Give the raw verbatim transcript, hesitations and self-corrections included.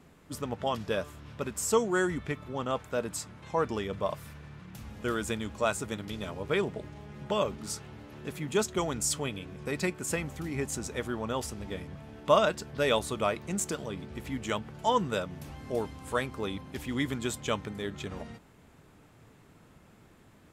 use them upon death, but it's so rare you pick one up that it's hardly a buff. There is a new class of enemy now available, Bugs. If you just go in swinging, they take the same three hits as everyone else in the game, but they also die instantly if you jump on them, or frankly, if you even just jump in their general.